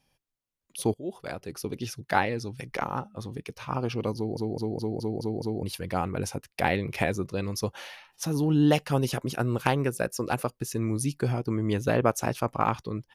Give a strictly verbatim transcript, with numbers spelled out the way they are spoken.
so hochwertig, so wirklich so geil, so vegan, also vegetarisch oder so, so, so, so, so, so, so, nicht vegan, weil es hat geilen Käse drin und so. Es war so lecker und ich habe mich an den reingesetzt und einfach ein bisschen Musik gehört und mit mir selber Zeit verbracht und